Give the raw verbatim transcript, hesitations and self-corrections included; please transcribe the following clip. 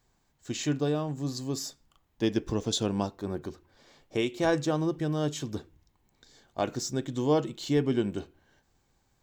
Fışırdayan vız vız, dedi Profesör McGonagall. Heykel canlanıp yana açıldı. Arkasındaki duvar ikiye bölündü.